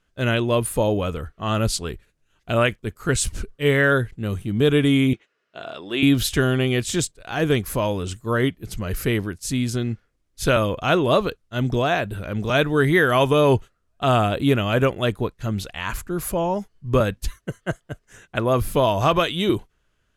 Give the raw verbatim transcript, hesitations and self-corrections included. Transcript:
and I love fall weather, honestly. I like the crisp air, no humidity, uh, leaves turning. It's just, I think fall is great. It's my favorite season. So I love it. I'm glad. I'm glad we're here. Although, uh, you know, I don't like what comes after fall, but I love fall. How about you?